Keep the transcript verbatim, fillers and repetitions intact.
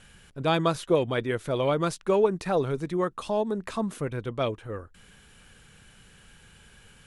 And I must go, my dear fellow, I must go and tell her that you are calm and comforted about her.